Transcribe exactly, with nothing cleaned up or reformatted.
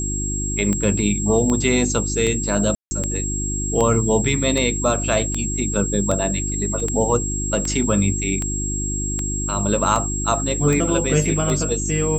कटी, वो मुझे सबसे ज़्यादा पसंद है। और वो भी मैंने एक बार ट्राई की थी घर पे बनाने के लिए, मतलब बहुत अच्छी बनी थी। हाँ, मतलब आप आपने कोई मतलब वो मतलब कैसे ऐसी बना कोई स्पेस सकते हो?